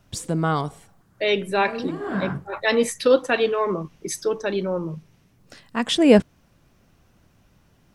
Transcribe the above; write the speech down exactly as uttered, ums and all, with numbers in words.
the mouth. Exactly. Yeah. exactly. And it's totally normal. It's totally normal. Actually, a